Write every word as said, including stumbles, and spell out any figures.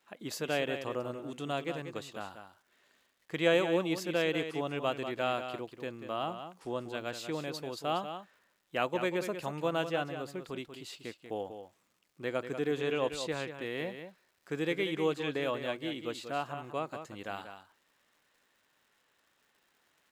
이스라엘의 더러는 우둔하게 된 것이라. 그리하여 온 이스라엘이 구원을 받으리라 기록된 바 구원자가 시온에서 오사 야곱에게서 경건하지 않은 것을 돌이키시겠고 내가 그들의 죄를 없이 할 때에 그들에게 이루어질 내 언약이 이것이라 함과 같으니라.